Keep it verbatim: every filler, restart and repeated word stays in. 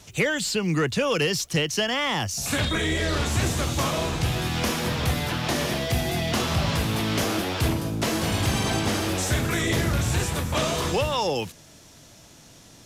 Here's some gratuitous tits and ass. Simply irresistible. Simply irresistible. Whoa.